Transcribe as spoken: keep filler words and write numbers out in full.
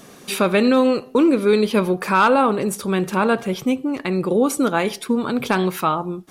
Durch Verwendung ungewöhnlicher vokaler und instrumentaler Techniken einen großen Reichtum an Klangfarben.